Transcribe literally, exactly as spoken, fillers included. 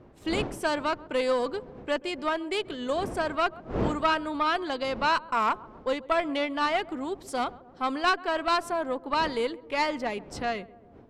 Flick सर्वक प्रयोग प्रतिद्वंद्वीक लो सर्वक पूर्वानुमान लगयबा आ ओहि पर निर्णायक रूपसँ हमला करबासँ रोकबा लेल कयल जाइत छै।